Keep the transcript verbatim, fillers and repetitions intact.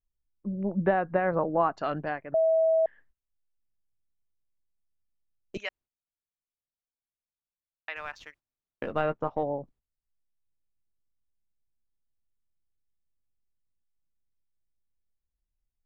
that there's a lot to unpack in yeah I know Western that's the whole